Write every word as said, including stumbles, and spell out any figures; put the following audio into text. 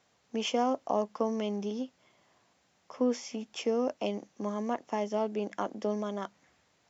Michael Olcomendy Khoo Swee Chiow and Muhamad Faisal Bin Abdul Manap